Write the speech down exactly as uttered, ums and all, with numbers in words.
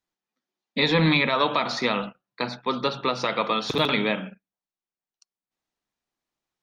És un migrador parcial, que es pot desplaçar cap al sud a l'hivern.